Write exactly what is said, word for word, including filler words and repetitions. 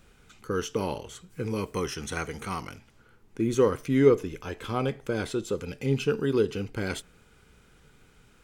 Cursed dolls, and love potions have in common. These are a few of the iconic facets of an ancient religion passed